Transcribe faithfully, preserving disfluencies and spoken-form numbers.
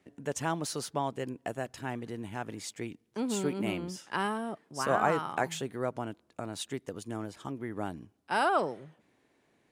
the town was so small, it didn't at that time it didn't have any street mm-hmm, street mm-hmm. names. Oh, uh, wow. So I actually grew up on a on a street that was known as Hungry Run. Oh.